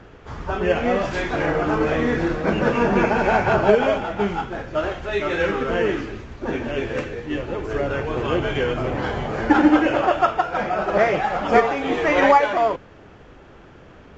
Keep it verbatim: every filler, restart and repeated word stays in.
How many yeah, years? How many years? So that's how you get everything. Yeah, that was right after the good. Hey, good thing you sent your wife home.